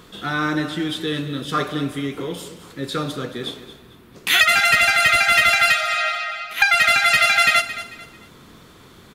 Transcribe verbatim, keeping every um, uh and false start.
And it's used in cycling vehicles. It sounds like this.